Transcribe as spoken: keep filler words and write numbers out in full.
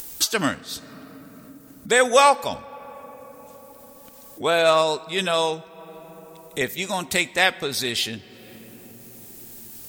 customers. They're welcome. Well, you know, if you're going to take that position,